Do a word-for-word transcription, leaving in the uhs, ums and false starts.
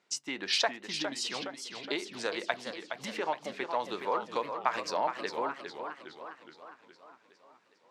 de chaque type de mission et vous avez activé différentes compétences de vol, comme par exemple les vols.